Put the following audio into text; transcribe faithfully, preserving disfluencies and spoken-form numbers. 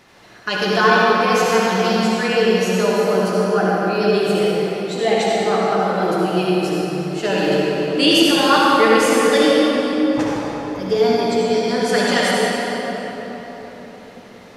I could dive like this, have my hands free, and still float to the water real easy. Should actually drop up the ones we use and show you. These come off very simply. Again, did you notice I just